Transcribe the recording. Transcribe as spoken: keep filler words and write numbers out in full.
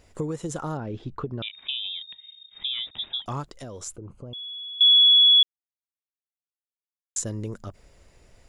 for with his eye he could not aught else than flame ascending up.